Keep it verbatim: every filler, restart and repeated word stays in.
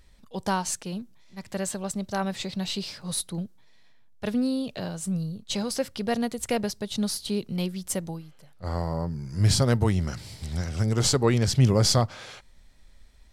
otázky, na které se vlastně ptáme všech našich hostů. První zní, čeho se v kybernetické bezpečnosti nejvíce bojíte? Uh, my se nebojíme. Ten, kdo se bojí, nesmí do lesa.